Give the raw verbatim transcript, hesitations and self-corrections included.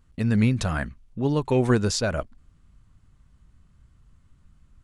In the meantime, we'll look over the setup.